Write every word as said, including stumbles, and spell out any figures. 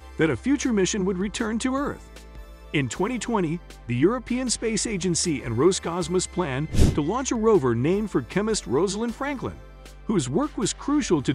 that a future mission would return to Earth. In twenty twenty, the European Space Agency and Roscosmos plan to launch a rover named for chemist Rosalind Franklin, whose work was crucial to